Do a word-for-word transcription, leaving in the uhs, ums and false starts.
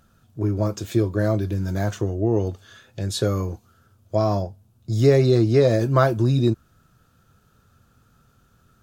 We want to feel grounded in the natural world. And so while, yeah, yeah, yeah, it might bleed in